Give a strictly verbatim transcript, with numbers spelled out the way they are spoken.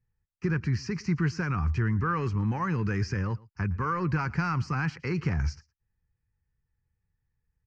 Get up to sixty percent off during Burrow's Memorial Day sale at burrow.com slash ACAST.